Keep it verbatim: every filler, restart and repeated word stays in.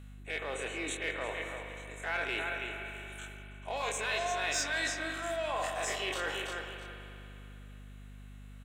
Pickle's a huge pickle. It's gotta be. Oh, it's nice, it's nice. Nice pickle! That's a keeper.